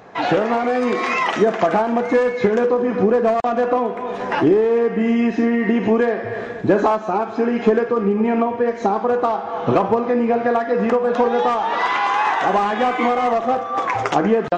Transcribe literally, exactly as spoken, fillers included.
छेड़ना नहीं, ये पठान बच्चे छेड़े तो भी पूरे जवाब देता हूँ, ए बी सी डी पूरे। जैसा सांप सीढ़ी खेले तो निन्यानवे पे एक सांप रहता, गप बोल के निकल के लाके जीरो पे छोड़ देता। अब आ गया तुम्हारा वक्त, अब ये